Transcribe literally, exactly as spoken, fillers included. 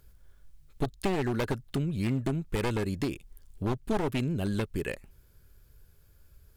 புத்தேளுலகத்தும் ஈண்டும் பெறலரிதே ஒப்புரவின் நல்ல பிற.